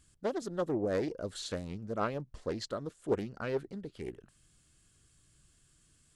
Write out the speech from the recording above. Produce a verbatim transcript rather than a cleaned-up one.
That is another way of saying that I am placed on the footing I have indicated.